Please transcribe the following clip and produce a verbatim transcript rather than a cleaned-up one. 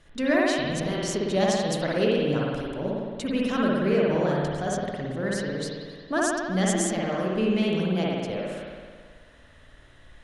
Directions and suggestions for aiding young people to become agreeable and pleasant conversers must necessarily be mainly negative.